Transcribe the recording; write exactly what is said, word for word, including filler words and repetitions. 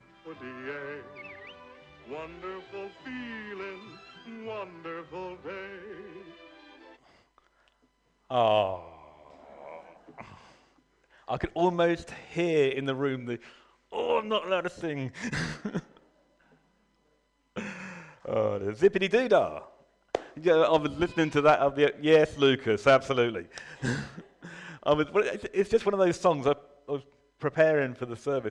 twenty-eight. Wonderful feeling, wonderful day. Oh. I could almost hear in the room the, oh, I'm not allowed to sing. Oh, the zippity-doo-dah. Yeah, I was listening to that. I'll be, yes, Lucas, absolutely. I was, it's just one of those songs. I, I was preparing for the service.